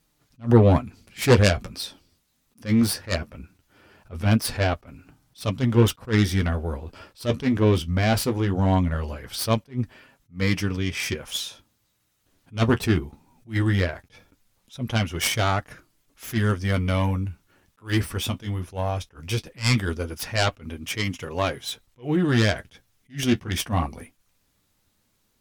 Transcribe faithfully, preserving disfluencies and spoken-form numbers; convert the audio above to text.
Number one, shit happens. Things happen. Events happen. Something goes crazy in our world. Something goes massively wrong in our life. Something majorly shifts. Number two, we react. Sometimes with shock, fear of the unknown, grief for something we've lost, or just anger that it's happened and changed our lives. But we react, usually pretty strongly.